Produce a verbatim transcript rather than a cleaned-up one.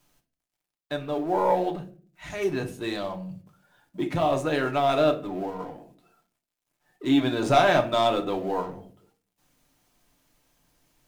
and the world hateth them, because they are not of the world, even as I am not of the world.